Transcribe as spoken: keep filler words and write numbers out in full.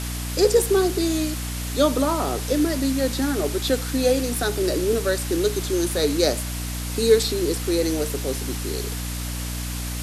It just might be your blog. It might be your journal, but you're creating something that the universe can look at you and say, yes, he or she is creating what's supposed to be created.